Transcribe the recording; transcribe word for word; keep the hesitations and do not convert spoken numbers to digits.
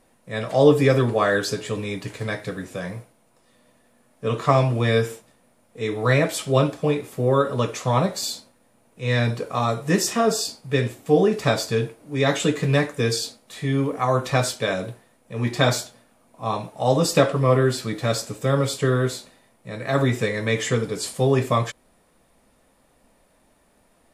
and all of the other wires that you'll need to connect everything. It'll come with a Ramps one point four electronics, and uh, this has been fully tested. We actually connect this to our test bed, and we test um, all the stepper motors, we test the thermistors and everything, and make sure that it's fully functional.